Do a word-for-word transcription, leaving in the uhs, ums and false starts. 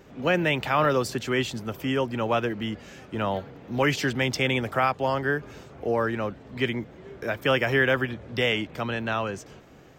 When they encounter those situations in the field, you know, whether it be, you know, moisture is maintaining in the crop longer or, you know, getting, I feel like I hear it every day coming in now is